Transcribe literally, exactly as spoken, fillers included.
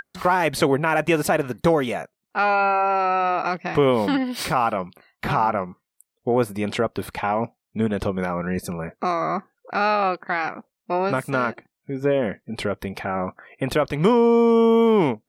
subscribe so we're not at the other side of the door yet. Uh, okay. Boom. Caught him. Caught him. What was it? The interruptive cow? Nuna told me that one recently. Oh. Oh, crap. What was knock, it? Knock, knock. Who's there? Interrupting cow. Interrupting moo!